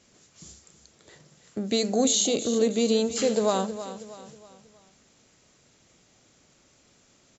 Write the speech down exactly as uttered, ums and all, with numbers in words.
бегущий в лабиринте два